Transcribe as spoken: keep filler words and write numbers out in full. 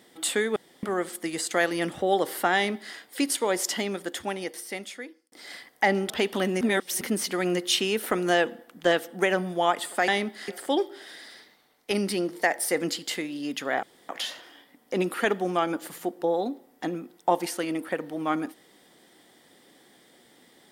Two, a member of the Australian Hall of Fame, Fitzroy's Team of the twentieth century, and people in the Emirates considering the cheer from the, the red and white faithful, ending that seventy-two-year drought. An incredible moment for football, and obviously an incredible moment